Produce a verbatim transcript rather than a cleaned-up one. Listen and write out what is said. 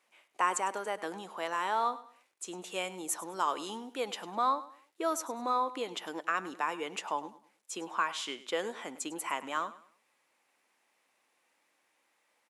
大家都在等你回来哦。今天你从老鹰变成猫，又从猫变成阿米巴原虫，进化史真很精彩喵。